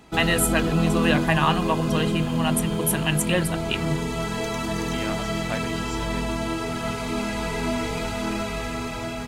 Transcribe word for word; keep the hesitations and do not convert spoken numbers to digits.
Ich meine, es ist halt irgendwie so, ja, keine Ahnung, warum soll ich jeden Monat zehn Prozent meines Geldes abgeben? Ja, also freiwillig ist ja